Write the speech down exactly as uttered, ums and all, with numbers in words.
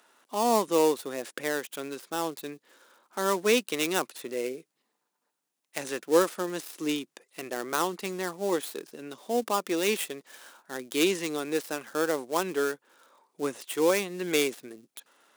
All those who have perished on this mountain are awakening up today, as it were from a sleep, and are mounting their horses, and the whole population are gazing on this unheard-of wonder with joy and amazement.